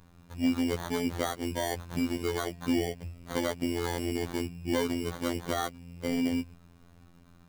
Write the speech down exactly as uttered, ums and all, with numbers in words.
Using a slingshot and ball, using the right tool, selecting your ammunition, loading the slingshot, aiming.